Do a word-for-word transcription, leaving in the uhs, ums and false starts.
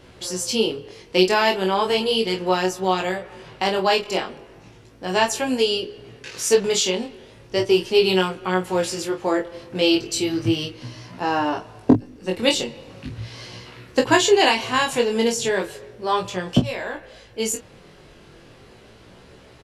team. They died when all they needed was water and a wipe down. Now that's from the submission that the Canadian Armed Forces report made to the, uh, the Commission. The question that I have for the Minister of Long-Term Care is